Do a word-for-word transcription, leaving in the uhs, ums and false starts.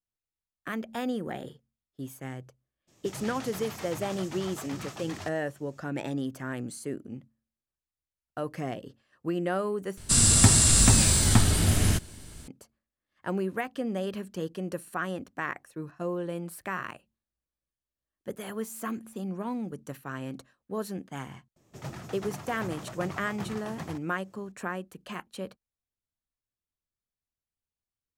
And anyway, he said, it's not as if there's any reason to think Earth will come any time soon. Okay, we know the... Th and we reckon they'd have taken Defiant back through Hole in Sky. But there was something wrong with Defiant, wasn't there? It was damaged when Angela and Michael tried to catch it